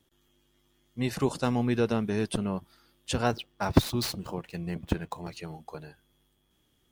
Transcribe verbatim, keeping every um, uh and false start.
میفروختم و میدادم بهتون و چقدر افسوس میخورد که نمیتونه کمکمون کنه.